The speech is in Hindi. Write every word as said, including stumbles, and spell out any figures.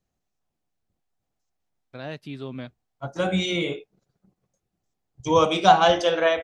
रहा है चीज़ों में। मतलब ये जो अभी का हाल चल रहा है